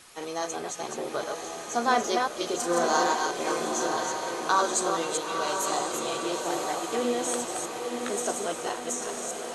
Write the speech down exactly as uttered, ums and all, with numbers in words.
I mean, that's understandable, but sometimes it, it gets really loud out there, and so I was just wondering if you guys had any idea if I might be doing this, and stuff like that.